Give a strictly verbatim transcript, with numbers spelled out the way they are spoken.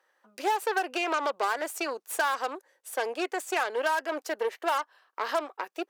अभ्यासवर्गे मम बालस्य उत्साहं, सङ्गीतस्य अनुरागं च दृष्ट्वा अहम् अति